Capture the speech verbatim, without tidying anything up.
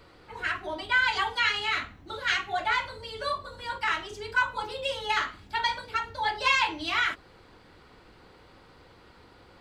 กูหาผัวไม่ได้แล้วไงอ่ะมึงหาผัวได้มึงมีลูกมึงมีโอกาสมีชีวิตครอบครัวที่ดีอ่ะทำไมมึงทำตัวแย่อย่างเงี้ย